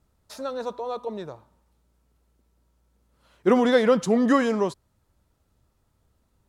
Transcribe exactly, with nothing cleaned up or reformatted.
신앙에서 떠날 겁니다. 여러분, 우리가 이런 종교인으로서